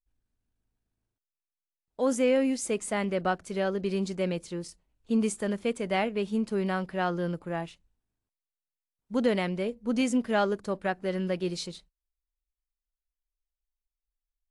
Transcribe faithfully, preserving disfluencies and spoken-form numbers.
O Z O yüz seksende Baktriyalı birinci Demetrius, Hindistan'ı fetheder ve Hint Oyunan Krallığını kurar. Bu dönemde Budizm krallık topraklarında gelişir.